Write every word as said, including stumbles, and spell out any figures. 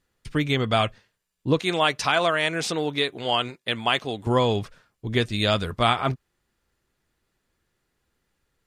pregame about looking like Tyler Anderson will get one and Michael Grove will get the other. But I'm